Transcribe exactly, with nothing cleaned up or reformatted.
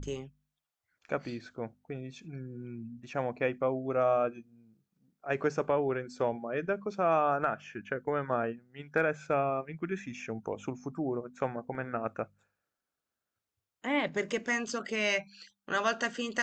Capisco. Quindi dic- mm, diciamo che hai paura, di- hai questa paura, insomma. E da cosa nasce? Cioè, come mai? Mi interessa, mi incuriosisce un po' sul futuro, insomma, com'è nata. Eh, perché penso che una volta finita